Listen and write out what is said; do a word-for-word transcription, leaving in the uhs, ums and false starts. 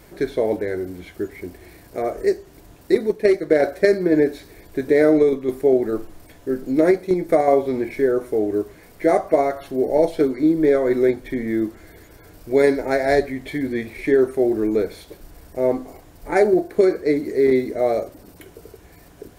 Put this all down in the description. Uh, it, it will take about ten minutes to download the folder. There's nineteen files in the share folder. Dropbox will also email a link to you when I add you to the share folder list. Um, I will put a, a uh,